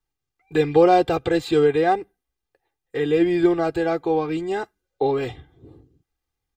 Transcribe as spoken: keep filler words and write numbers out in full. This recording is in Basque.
Denbora eta prezio berean, elebidun aterako bagina, hobe.